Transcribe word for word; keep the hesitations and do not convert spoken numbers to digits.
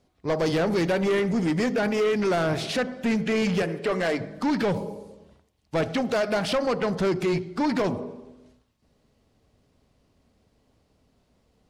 Là bài giảng về Daniel. Quý vị biết Daniel là sách tiên tri dành cho ngày cuối cùng, và chúng ta đang sống ở trong thời kỳ cuối cùng.